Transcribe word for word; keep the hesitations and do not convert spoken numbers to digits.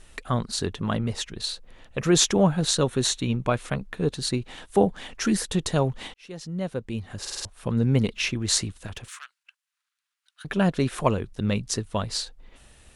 answered my mistress, and restore her self-esteem by frank courtesy, for, truth to tell, she has never been herself from the minute she received that affront. I gladly followed the maid's advice.